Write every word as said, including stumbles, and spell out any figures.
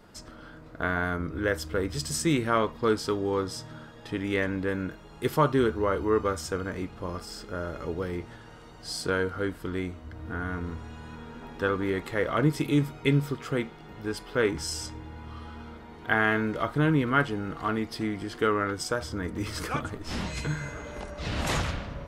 um, Let's Play, just to see how close I was to the end. And if I do it right, we're about seven or eight parts uh, away, so hopefully um, that'll be okay. I need to inf infiltrate this place, and I can only imagine I need to just go around and assassinate these guys.